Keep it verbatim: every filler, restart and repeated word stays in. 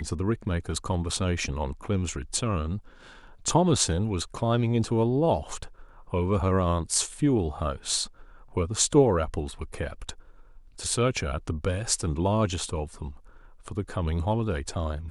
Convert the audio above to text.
To the Rickmakers' conversation on Klim's return, Thomasin was climbing into a loft over her aunt's fuel house, where the store apples were kept, to search out the best and largest of them for the coming holiday time.